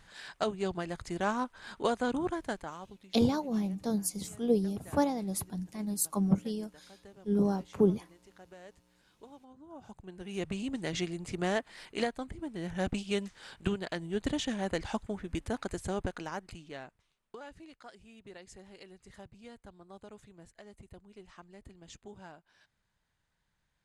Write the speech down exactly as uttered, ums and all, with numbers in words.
أو يوم الاقتراع وضرورة تعاضد. El agua entonces fluye fuera de los pantanos como río Luapula. وهو موضوع حكم غيابي من أجل الانتماء إلى تنظيم إرهابي دون أن يدرج هذا الحكم في بطاقة السوابق العدلية. وفي لقائه برئيس الهيئة الانتخابية تم النظر في مسألة تمويل الحملات المشبوهة